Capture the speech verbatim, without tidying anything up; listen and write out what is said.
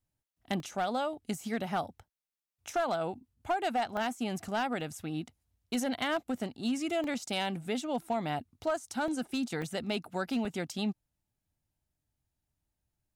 And Trello is here to help. Trello, part of Atlassian's collaborative suite, is an app with an easy-to-understand visual format plus tons of features that make working with your team